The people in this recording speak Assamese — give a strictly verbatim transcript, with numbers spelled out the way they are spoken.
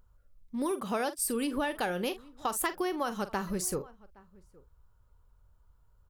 মোৰ ঘৰত চুৰি হোৱাৰ কাৰণে সঁচাকৈয়ে মই হতাশ হৈছোঁ।